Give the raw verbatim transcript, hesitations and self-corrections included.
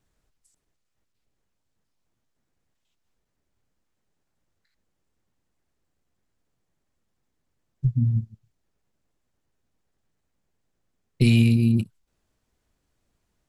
Ừ. Thì